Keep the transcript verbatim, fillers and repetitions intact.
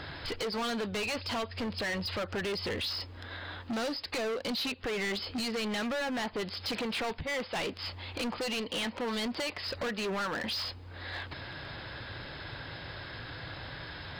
is one of the biggest health concerns for producers. Most goat and sheep breeders use a number of methods to control parasites, including anthelmintics or dewormers.